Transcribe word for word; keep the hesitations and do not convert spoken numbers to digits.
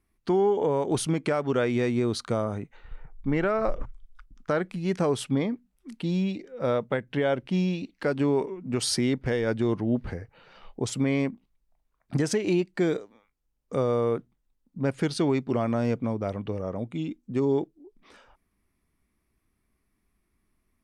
तो उसमें क्या बुराई है, ये उसका है। मेरा तर्क ये था उसमें कि पैट्रियार्की का जो जो शेप है या जो रूप है उसमें, जैसे एक आ, मैं फिर से वही पुराना ही अपना उदाहरण दोहरा रहा हूँ कि जो